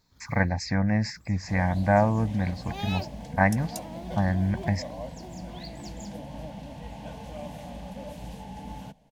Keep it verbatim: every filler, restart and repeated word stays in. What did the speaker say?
relaciones que se han dado en los últimos años han